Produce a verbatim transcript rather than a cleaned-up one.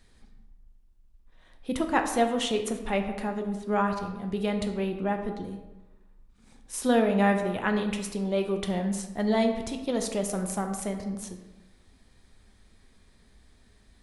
He took up several sheets of paper covered with writing and began to read rapidly, slurring over the uninteresting legal terms and laying particular stress on some sentences.